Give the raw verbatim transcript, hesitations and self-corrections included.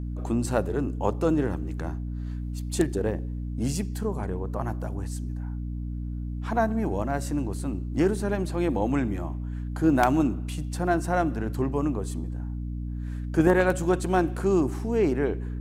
군사들은 어떤 일을 합니까? 십칠 절에 이집트로 가려고 떠났다고 했습니다. 하나님이 원하시는 곳은 예루살렘 성에 머물며 그 남은 비천한 사람들을 돌보는 것입니다. 그대라가 죽었지만 그 후의 일을